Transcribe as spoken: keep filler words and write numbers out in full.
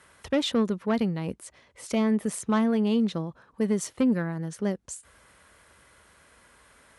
threshold of wedding nights stands a smiling angel with his finger on his lips.